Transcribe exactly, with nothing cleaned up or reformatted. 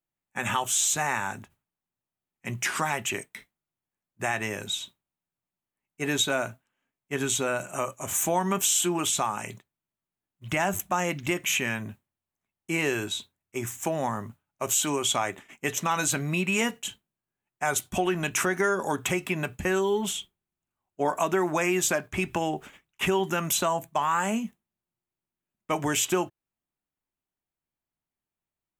And how sad and tragic that is. It is a, it is a, a, a form of suicide. Death by addiction is a form of suicide. It's not as immediate as pulling the trigger or taking the pills or other ways that people kill themselves by, but we're still